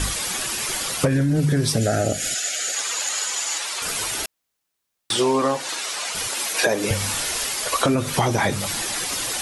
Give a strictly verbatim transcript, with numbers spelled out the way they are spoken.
قال ممكن سنعرف. زورة ثانية أقول لك واحدة حلوة.